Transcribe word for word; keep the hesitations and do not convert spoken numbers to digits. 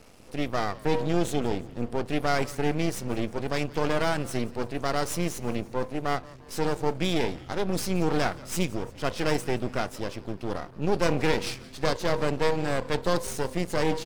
împotriva fake news-ului, împotriva extremismului, împotriva intoleranței, împotriva rasismului, împotriva xenofobiei. Avem un singur leac, sigur, și acela este educația și cultura. Nu dăm greș și de aceea vă îndemn pe toți să fiți aici